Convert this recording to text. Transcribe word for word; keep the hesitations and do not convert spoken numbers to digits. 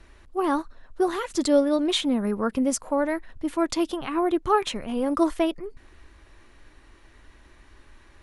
Well, we'll have to do a little missionary work in this quarter before taking our departure, eh, Uncle Phaeton?